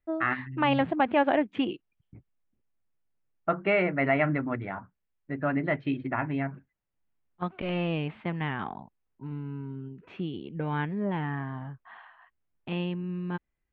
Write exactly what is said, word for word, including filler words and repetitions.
Ừ, À, mày làm sao mà theo dõi được chị? ok, vậy là em được một điểm. Rồi tôi đến là chị, chị đoán về em. Ok, xem nào. Ừm, chị đoán là em